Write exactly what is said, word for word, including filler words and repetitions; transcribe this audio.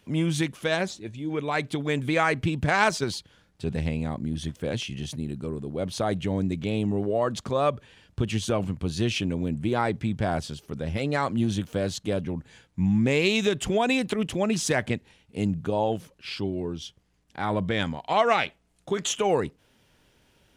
Music Fest. If you would like to win V I P passes to the Hangout Music Fest, you just need to go to the website, join the Game Rewards Club, put yourself in position to win V I P passes for the Hangout Music Fest scheduled May the twentieth through twenty-second in Gulf Shores, Alabama. All right, quick story.